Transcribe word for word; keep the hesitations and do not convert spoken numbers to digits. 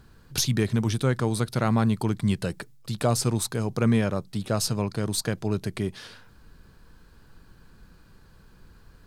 příběh, nebo že to je kauza, která má několik nitek. Týká se ruského premiéra, týká se velké ruské politiky.